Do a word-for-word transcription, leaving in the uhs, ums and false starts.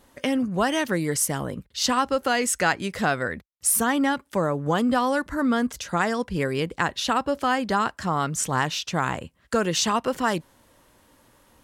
And whatever you're selling, Shopify's got you covered. Sign up for a one dollar per month trial period at shopify.com slash try. Go to Shopify.